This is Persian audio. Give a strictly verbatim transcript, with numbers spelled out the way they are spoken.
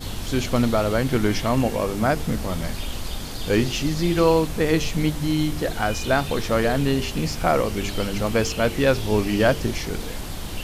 حفظش کنه، بنابراین جلوی شما مقاومت میکنه. داری چیزی رو بهش میگی که اصلا خوشایندش نیست خرابش کنه، چون قسمتی از هویتش شده.